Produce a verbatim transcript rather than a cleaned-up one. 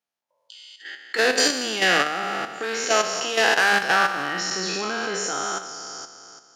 Go to Miura, Freestyle Skier and Alpinist is one of his sons.